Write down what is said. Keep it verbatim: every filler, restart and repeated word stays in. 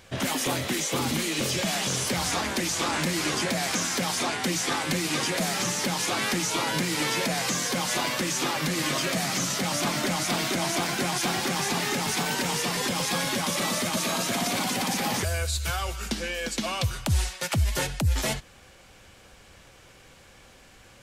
Bounce like baseline made a jazz. Bounce like baseline made a jazz. Bounce like baseline made a jazz. Bounce like baseline made a jazz. Bounce like baseline made a jazz. Bounce like bounce like bounce like bounce like bounce like bounce like bounce like bounce like bounce bounce bounce bounce bounce bounce bounce. Ass out, hands up.